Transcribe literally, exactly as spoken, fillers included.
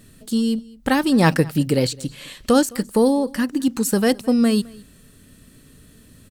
прави някакви грешки. Тоест, какво, как да ги посъветваме и